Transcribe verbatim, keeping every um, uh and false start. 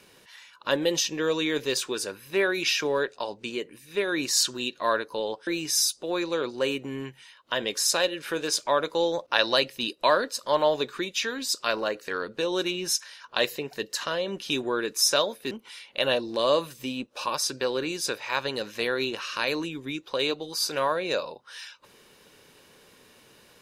I mentioned earlier this was a very short, albeit very sweet article, very spoiler-laden. I'm excited for this article. I like the art on all the creatures. I like their abilities. I think the time keyword itself, is, and I love the possibilities of having a very highly replayable scenario.